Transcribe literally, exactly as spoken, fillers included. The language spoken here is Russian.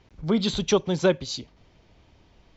выйди с учетной записи